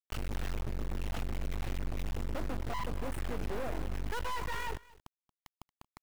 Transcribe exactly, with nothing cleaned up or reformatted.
What the fuck is this kid doing?